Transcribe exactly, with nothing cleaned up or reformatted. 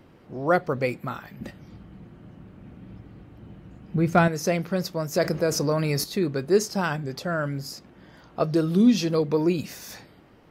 reprobate mind. We find the same principle in Second Thessalonians two, but this time the terms of delusional belief.